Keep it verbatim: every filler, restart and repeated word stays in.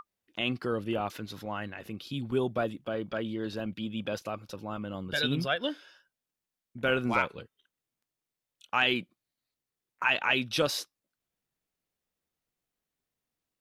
anchor of the offensive line. I think he will, by the, by by year's end, be the best offensive lineman on the Better team. Better than Zeitler? Better than wow. Zeitler. I, I, I just,